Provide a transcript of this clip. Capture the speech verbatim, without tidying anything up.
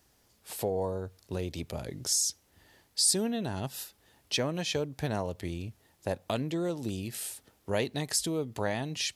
four ladybugs. Soon enough, Jonah showed Penelope that under a leaf, right next to a branch